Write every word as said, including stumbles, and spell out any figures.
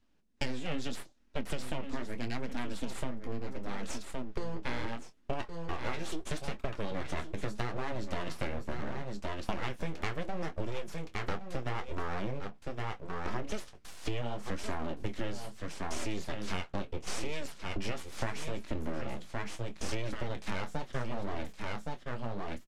And it's, it's just, it's just so perfect, and every time it's just so boo with the line. It's just so boo ass. Well, I just, just take quickly a look at, because that line is devastating. That line is devastating. I think everything that leads up to that line, up to that line, I just feel for Charlotte, because for Charlotte, she's like, she's just freshly converted, freshly, she's been a Catholic her whole life, Catholic her whole life,